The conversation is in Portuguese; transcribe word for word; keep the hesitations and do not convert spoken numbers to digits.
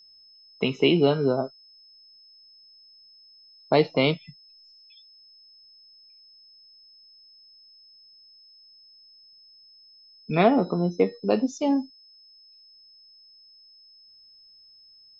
Tem seis anos, ó. Faz tempo. Não, eu comecei a faculdade esse ano.